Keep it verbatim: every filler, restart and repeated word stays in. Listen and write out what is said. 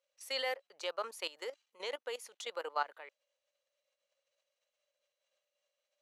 சிலர் ஜெபம் செய்து நெருப்பை சுற்றி வருவார்கள்.